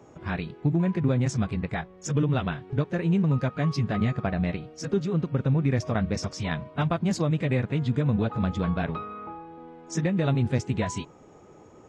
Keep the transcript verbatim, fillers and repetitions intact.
hari, hubungan keduanya semakin dekat. Sebelum lama, dokter ingin mengungkapkan cintanya kepada Mary. Setuju untuk bertemu di restoran besok siang. Tampaknya suami K D R T juga membuat kemajuan baru. Sedang dalam investigasi.